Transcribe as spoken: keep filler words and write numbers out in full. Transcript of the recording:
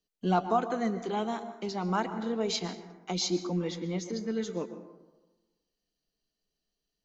La porta d'entrada és amb arc rebaixat, així com les finestres de les golfes.